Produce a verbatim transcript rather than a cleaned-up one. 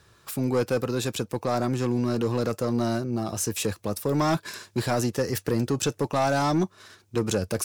fungujete, protože předpokládám, že Luno je dohledatelné na asi všech platformách. Vycházíte i v printu, předpokládám. Dobře, tak